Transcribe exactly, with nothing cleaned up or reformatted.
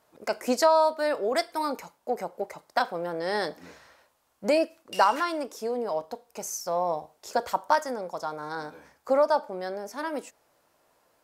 그러니까 귀접을 오랫동안 겪고 겪고 겪다 보면은 네. 내 남아있는 기운이 어떻겠어. 기가 다 빠지는 거잖아. 네. 그러다 보면은 사람이